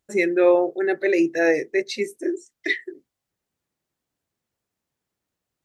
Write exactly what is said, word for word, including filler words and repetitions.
haciendo una peleita de, de chistes.